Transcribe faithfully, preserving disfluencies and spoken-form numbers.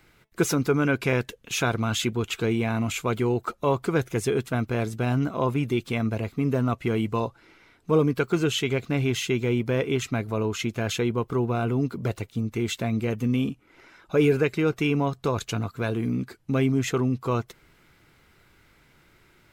Köszöntöm Önöket, Sármási Bocskai János vagyok. A következő ötven percben a vidéki emberek mindennapjaiba, valamint a közösségek nehézségeibe és megvalósításaiba próbálunk betekintést engedni. Ha érdekli a téma, tartsanak velünk. Mai műsorunkat